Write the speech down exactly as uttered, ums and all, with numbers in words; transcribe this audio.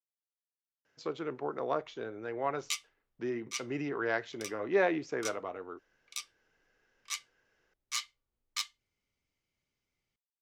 such an important election, and they want us, the immediate reaction to go, yeah, you say that about every